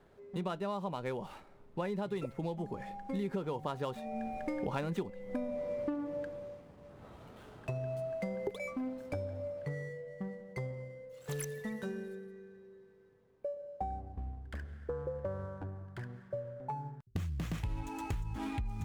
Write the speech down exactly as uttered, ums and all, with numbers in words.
你把电话号码给我，万一他对你图谋不轨，立刻给我发消息，我还能救你。